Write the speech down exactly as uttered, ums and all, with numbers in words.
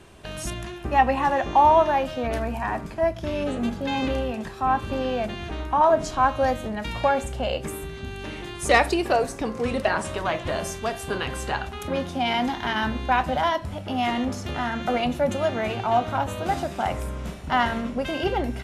Yeah, we have it all right here. We have cookies and candy and coffee and all the chocolates and of course cakes. So after you folks complete a basket like this, what's the next step? We can um, wrap it up and um, arrange for delivery all across the Metroplex. Um, we can even